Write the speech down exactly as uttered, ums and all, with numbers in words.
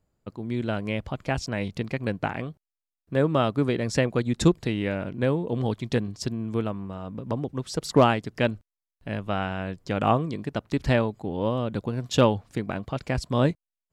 cũng như là nghe podcast này trên các nền tảng. Nếu mà quý vị đang xem qua YouTube thì uh, nếu ủng hộ chương trình, xin vui lòng uh, bấm một nút subscribe cho kênh uh, và chờ đón những cái tập tiếp theo của The Quang Khánh Show phiên bản podcast mới.